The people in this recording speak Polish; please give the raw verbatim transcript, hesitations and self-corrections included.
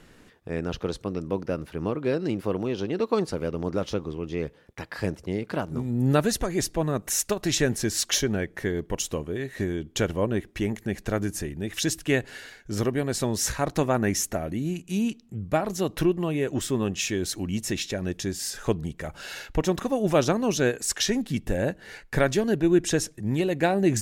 Nasz korespondent Bogdan Frymorgan informuje, że nie do końca wiadomo, dlaczego złodzieje tak chętnie je kradną. Na Wyspach jest ponad sto tysięcy skrzynek pocztowych, czerwonych, pięknych, tradycyjnych. Wszystkie zrobione są z hartowanej stali i bardzo trudno je usunąć z ulicy, ściany czy z chodnika. Początkowo uważano, że skrzynki te kradzione były przez nielegalnych